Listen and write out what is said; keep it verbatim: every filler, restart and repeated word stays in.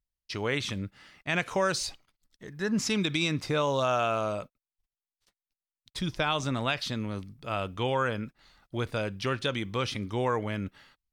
situation. And of course, it didn't seem to be until uh, two thousand election with uh, Gore and with uh, George W. Bush and Gore when